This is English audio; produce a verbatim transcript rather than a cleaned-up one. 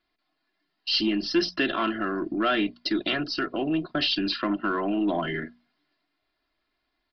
She insisted on her right to answer only questions from her own lawyer.